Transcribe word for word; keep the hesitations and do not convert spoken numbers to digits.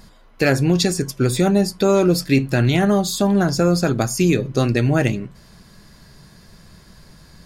Tras muchas explosiones, todos los kryptonianos son lanzados al vacío, donde mueren.